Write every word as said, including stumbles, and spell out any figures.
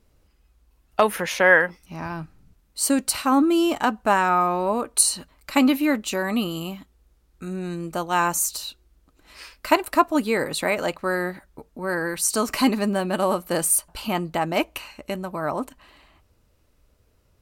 Oh, for sure. Yeah. So tell me about kind of your journey mm, the last kind of couple years, right? Like we're we're still kind of in the middle of this pandemic in the world.